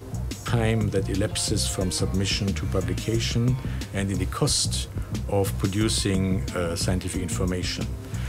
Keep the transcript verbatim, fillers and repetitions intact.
Time that elapses from submission to publication and in the cost of producing uh, scientific information.